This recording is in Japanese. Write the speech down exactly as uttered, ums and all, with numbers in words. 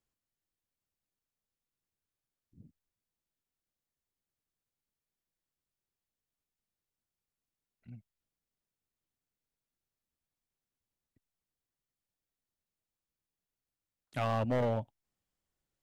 うんああ、も